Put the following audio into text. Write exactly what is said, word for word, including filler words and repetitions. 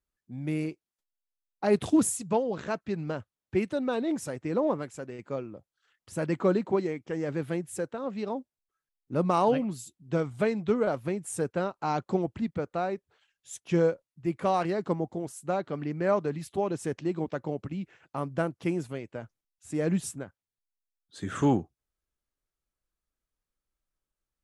mais être aussi bon rapidement. Peyton Manning, ça a été long avant que ça décolle. Là. Puis ça a décollé quoi, quand il avait vingt-sept ans environ? Là, Mahomes, oui. de vingt-deux à vingt-sept ans, a accompli peut-être ce que des carrières comme on considère comme les meilleurs de l'histoire de cette ligue ont accompli en dedans de quinze à vingt ans. C'est hallucinant. C'est fou.